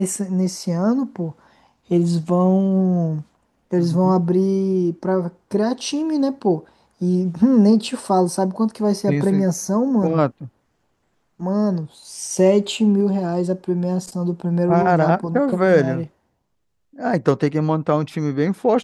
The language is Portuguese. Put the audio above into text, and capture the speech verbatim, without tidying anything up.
esse- nesse ano, pô, eles vão eles vão Uhum. abrir pra criar time, né, pô? E hum, nem te falo, sabe quanto que vai ser a Sim, sim. premiação, mano? Quanto? Mano, sete mil reais a premiação do primeiro lugar, pô, no Caraca, velho. Caminhari. Ah, então tem que montar um time bem forte